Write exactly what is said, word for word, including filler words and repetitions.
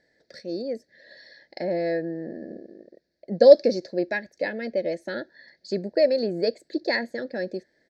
prise. Euh, d'autres que j'ai trouvées particulièrement intéressantes, j'ai beaucoup aimé les explications qui ont été